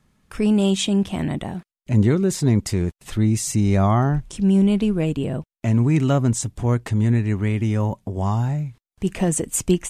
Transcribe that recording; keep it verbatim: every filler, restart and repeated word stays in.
Cree Nation, Canada. And you're listening to three C R Community Radio. And we love and support community radio. Why? Because it speaks